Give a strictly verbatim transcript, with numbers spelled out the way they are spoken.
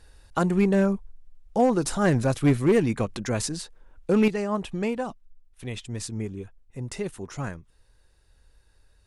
And we know all the time that we've really got the dresses, only they aren't made up, finished Miss Amelia in tearful triumph.